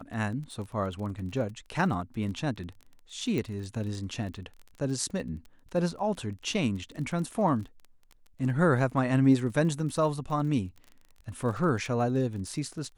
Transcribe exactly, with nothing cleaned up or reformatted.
and, so far as one can judge, cannot be enchanted. She it is that is enchanted, that is smitten, that is altered, changed, and transformed. In her have my enemies revenged themselves upon me, and for her shall I live in ceaseless